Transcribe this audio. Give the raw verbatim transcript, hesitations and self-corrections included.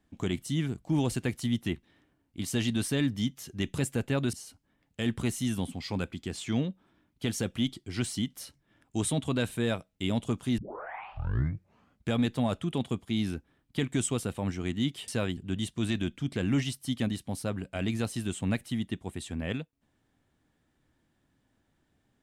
collective couvre cette activité. Il s'agit de celle dite des prestataires de services. Elle précise dans son champ d'application qu'elle s'applique, je cite, aux centres d'affaires et entreprises permettant à toute entreprise, quelle que soit sa forme juridique, de disposer de toute la logistique indispensable à l'exercice de son activité professionnelle.